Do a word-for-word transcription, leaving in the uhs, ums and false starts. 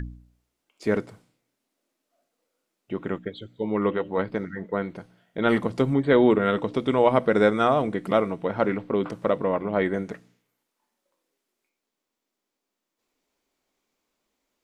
¿cierto? Yo creo que eso es como lo que puedes tener en cuenta. En el costo es muy seguro, en el costo tú no vas a perder nada, aunque claro, no puedes abrir los productos para probarlos ahí dentro.